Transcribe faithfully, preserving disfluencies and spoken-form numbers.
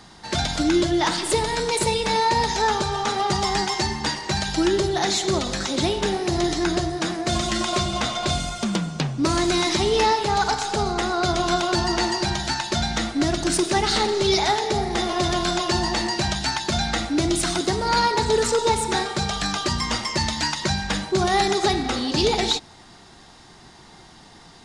كل الأحزان نسيناها، كل الأشواق هديناها، معنا هيا يا أطفال نرقص فرحا للآمال، نمسح دمعة نغرس بسمة ونغني للأشواق.